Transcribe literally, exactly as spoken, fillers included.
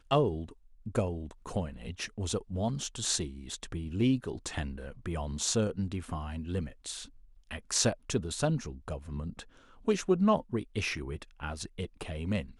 Old gold coinage was at once to cease to be legal tender beyond certain defined limits, except to the central government, which would not reissue it as it came in.